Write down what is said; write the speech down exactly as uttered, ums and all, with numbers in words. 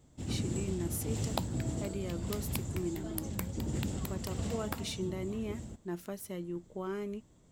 ishirini na sita hadi Agosti kumi na moja. Watakuwa wakishindania nafasi ya jukwaani